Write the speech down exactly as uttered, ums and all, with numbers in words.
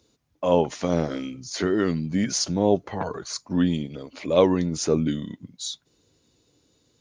Our fans term these small parks green and flowering saloons.